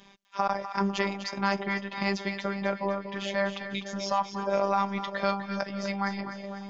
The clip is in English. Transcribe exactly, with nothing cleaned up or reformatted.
Hi, I'm James, and I created hands-free coding dot org to share techniques and software that allow me to code without using my hands.